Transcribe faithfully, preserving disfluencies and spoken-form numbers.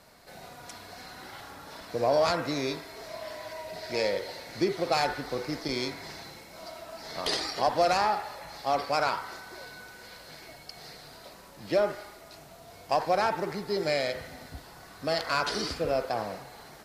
तो भगवान जी ये दो प्रकार की प्रकृति, अपरा और परा। जब अपरा प्रकृति में मैं आकृष्ट रहता हूँ